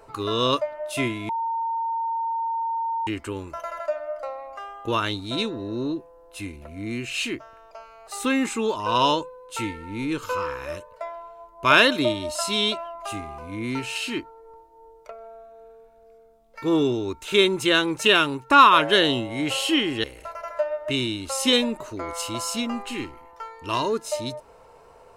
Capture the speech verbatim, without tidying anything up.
革据之中，管夷吾举于市，孙叔敖举于海，百里奚举于市。故天将降大任于世人，必先苦其心志，劳其